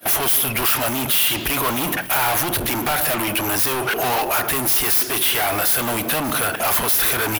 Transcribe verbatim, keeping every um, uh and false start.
a fost dușmănit și prigonit, a avut din partea lui Dumnezeu o atenție specială. Să nu uităm că a fost hrănit